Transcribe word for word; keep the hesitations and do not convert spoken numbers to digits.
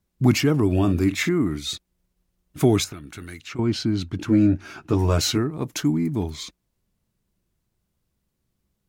whichever one they choose. Force them to make choices between the lesser of two evils.